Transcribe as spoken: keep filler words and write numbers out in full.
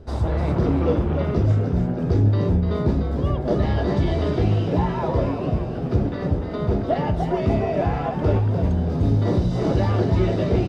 That's where I play.